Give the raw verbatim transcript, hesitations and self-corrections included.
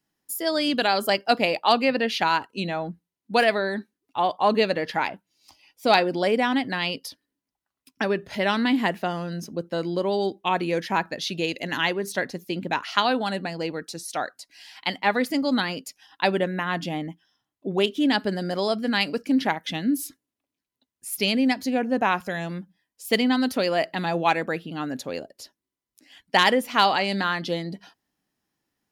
silly, but I was like, okay, I'll give it a shot, you know, whatever. I'll, I'll give it a try. So I would lay down at night. I would put on my headphones with the little audio track that she gave, and I would start to think about how I wanted my labor to start. And every single night I would imagine waking up in the middle of the night with contractions, standing up to go to the bathroom, sitting on the toilet, and my water breaking on the toilet. That is how I imagined